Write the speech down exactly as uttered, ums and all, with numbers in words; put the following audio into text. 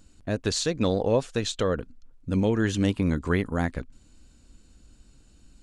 At the signal, off they started, the motors making a great racket.